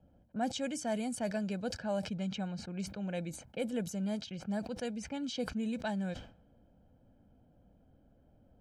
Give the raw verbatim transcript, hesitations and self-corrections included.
მათ შორის არიან საგანგებოდ ქალაქიდან ჩამოსული სტუმრებიც, კედლებზე ნაჭრის ნაკუწებისგან შექმნილი პანოები.